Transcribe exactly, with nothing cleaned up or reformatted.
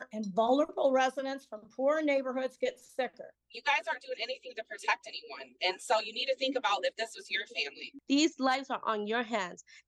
and vulnerable residents from poor neighborhoods get sicker. You guys aren't doing anything to protect anyone. And so you need to think about if this was your family. These lives are on your hands.